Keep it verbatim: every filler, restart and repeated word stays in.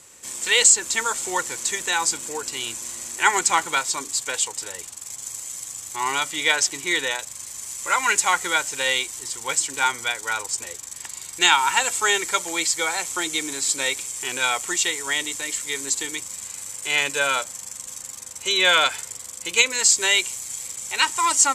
Today is September fourth of two thousand fourteen, and I want to talk about something special today. I don't know if you guys can hear that. What I want to talk about today is the Western Diamondback rattlesnake. Now, I had a friend a couple weeks ago, I had a friend give me this snake, and I uh, appreciate you, Randy, thanks for giving this to me. And uh, he, uh, he gave me this snake, and I thought something